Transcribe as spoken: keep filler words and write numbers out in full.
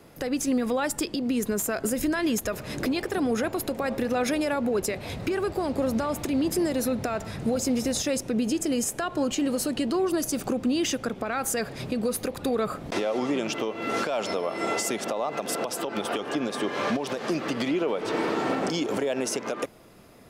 Представителями власти и бизнеса. За финалистов. К некоторым уже поступает предложение о работе. Первый конкурс дал стремительный результат. восемьдесят шесть победителей из ста получили высокие должности в крупнейших корпорациях и госструктурах. Я уверен, что каждого с их талантом, способностью, активностью можно интегрировать и в реальный сектор.